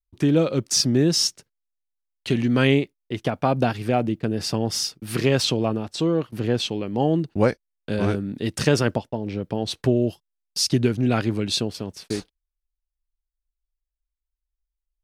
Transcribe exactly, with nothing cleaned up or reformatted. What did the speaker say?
côté-là optimiste que l'humain est capable d'arriver à des connaissances vraies sur la nature, vraies sur le monde, ouais, euh, ouais. est très importante, je pense, pour ce qui est devenu la révolution scientifique.